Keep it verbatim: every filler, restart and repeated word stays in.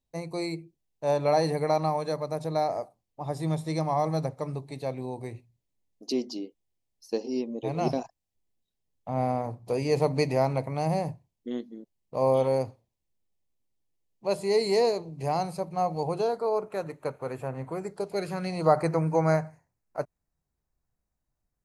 कहीं कोई अ, लड़ाई झगड़ा ना हो जाए, पता चला अ, हंसी मस्ती के माहौल में धक्कम धुक्की चालू हो गई। जी जी, सही है मेरे है ना। भैया। हाँ, तो ये सब भी ध्यान रखना है। हम्म हम्म। और बस यही है, ध्यान से अपना वो हो जाएगा, और क्या दिक्कत परेशानी, कोई दिक्कत परेशानी नहीं। बाकी तुमको मैं